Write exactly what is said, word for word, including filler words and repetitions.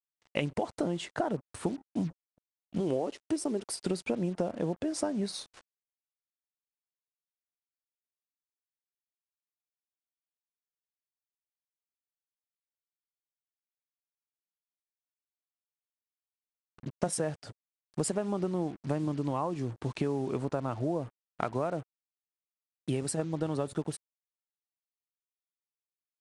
é importante. Cara, foi um, um ótimo pensamento que você trouxe pra mim, tá? Eu vou pensar nisso. Tá certo. Você vai me mandando, vai me mandando áudio, porque eu, eu vou estar na rua agora. E aí você vai me mandando os áudios que eu consigo.